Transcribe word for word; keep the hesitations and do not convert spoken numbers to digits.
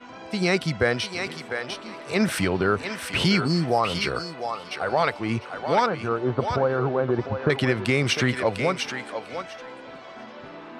The Yankee bench, the Yankee bench, infielder, infielder Pee Wee Waninger. Ironically, Waninger is the player who ended a consecutive game streak of one streak of one streak.